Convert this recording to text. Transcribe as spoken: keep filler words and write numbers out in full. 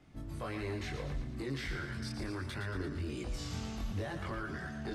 financial, insurance, and retirement needs. That partner is